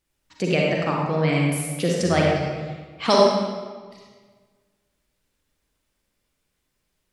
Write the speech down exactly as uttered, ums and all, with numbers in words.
to get the compliments, just to like help